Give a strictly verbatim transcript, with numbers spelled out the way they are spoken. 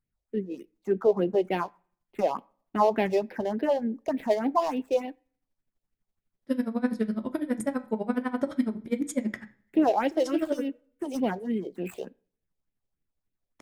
自己就各回各家这样，然后我感觉可能更更成人化一些。对，我也觉得，我感觉在国外大家都很有边界感。对，而且就是自己管自己，就是。